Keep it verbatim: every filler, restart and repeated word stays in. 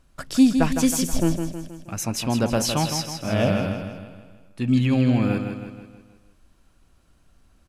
qui y participeront. Un sentiment d'impatience. Ouais. deux millions. Euh...